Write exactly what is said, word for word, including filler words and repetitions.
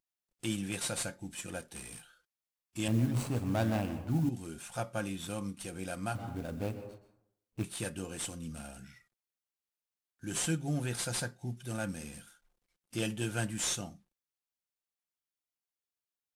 Et il versa sa coupe sur la terre. Et un ulcère malin et douloureux frappa les hommes qui avaient la marque de la bête et qui adoraient son image. Le second versa sa coupe dans la mer, et elle devint du sang.